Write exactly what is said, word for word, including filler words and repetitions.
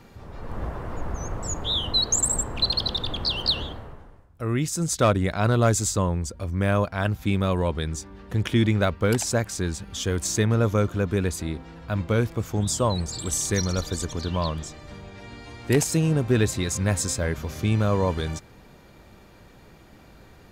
A recent study analyzed the songs of male and female robins, concluding that both sexes showed similar vocal ability and both performed songs with similar physical demands. This singing ability is necessary for female robins